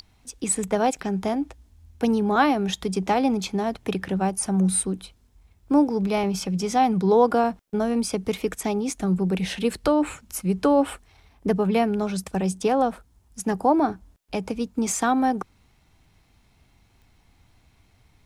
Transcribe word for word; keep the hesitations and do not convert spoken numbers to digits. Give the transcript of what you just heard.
и создавать контент, понимаем, что детали начинают перекрывать саму суть. Мы углубляемся в дизайн блога, становимся перфекционистом в выборе шрифтов, цветов, добавляем множество разделов. Знакомо? Это ведь не самое главное.